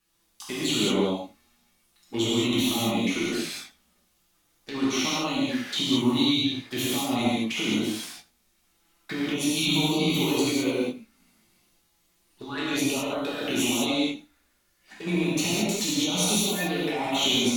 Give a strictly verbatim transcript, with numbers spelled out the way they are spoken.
Israel was redefining truth. They were trying to redefine truth. Good is evil, evil is good. Light is dark, dark is light. They would attempt to justify their actions